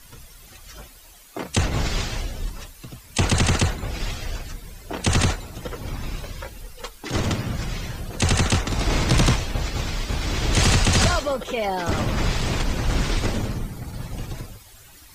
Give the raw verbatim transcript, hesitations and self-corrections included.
Double kill.